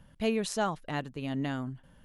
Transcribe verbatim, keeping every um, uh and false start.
Pay yourself, added the unknown.